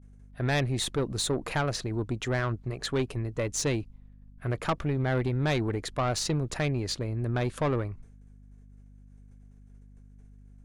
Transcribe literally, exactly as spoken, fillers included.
A man who spilt the salt callously would be drowned next week in the Dead Sea, and the couple who married in May would expire simultaneously in the May following.